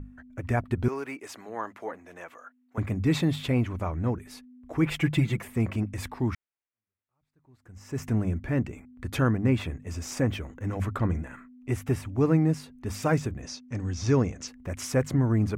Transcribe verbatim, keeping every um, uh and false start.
Adaptability is more important than ever. When conditions change without notice, quick strategic thinking is crucial. Obstacles consistently impending, determination is essential in overcoming them. It's this willingness, decisiveness, and resilience that sets Marines apart.